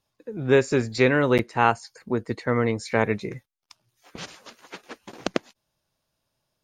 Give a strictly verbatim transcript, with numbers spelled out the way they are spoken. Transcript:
This is generally tasked with determining strategy.